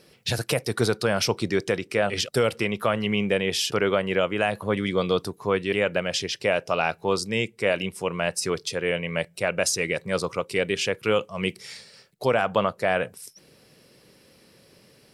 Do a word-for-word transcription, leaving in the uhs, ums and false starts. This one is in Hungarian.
És hát a kettő között olyan sok idő telik el, és történik annyi minden, és pörög annyira a világ, hogy úgy gondoltuk, hogy érdemes és kell találkozni, kell információt cserélni, meg kell beszélgetni azokról a kérdésekről, amik korábban akár